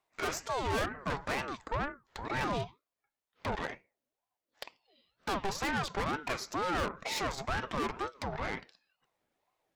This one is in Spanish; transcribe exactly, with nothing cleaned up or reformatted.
Castillo Botánico Torre. Torre. Empecemos por el castillo José Martín Torre.